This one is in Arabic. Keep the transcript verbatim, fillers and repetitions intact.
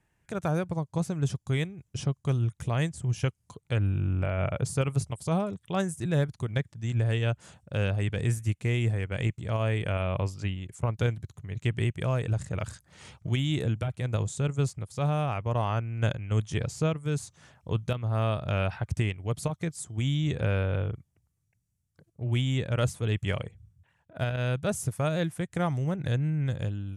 فكرة تحديدا بتنقسم لشقين، شق الكلاينتس وشق السيرفيس نفسها. الكلاينتس دي اللي هي بتكونكت، دي اللي هي آه هيبقى اس دي كي، هيبقى اي بي اي، قصدي فرونت اند بتكوميونيكيت باي بي اي الخ الخ. والباك اند او السيرفيس نفسها عباره عن نود جي اس سيرفيس، قدامها آه حاجتين، ويب سوكيتس و آه و ريستفul اي بي اي. آه بس فالفكره عموما ان ال